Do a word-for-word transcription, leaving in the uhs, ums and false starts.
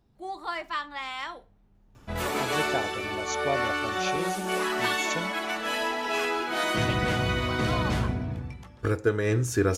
กูเคยฟังแล้ว Pubblicato nella squadra francese Wilson. Prettement si era